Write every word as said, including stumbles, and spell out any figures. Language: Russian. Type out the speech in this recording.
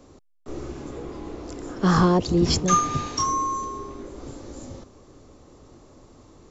Ага, отлично.